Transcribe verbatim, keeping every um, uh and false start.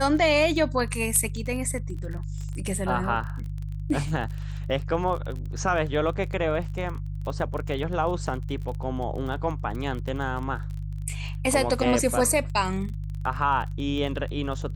son de ellos, pues que se quiten ese título y que se lo Ajá. den. Es como, ¿sabes? Yo lo que creo es que, o sea, porque ellos la usan tipo como un acompañante nada más. Exacto, como, como si para... fuese pan. Ajá, y, en, y nosotros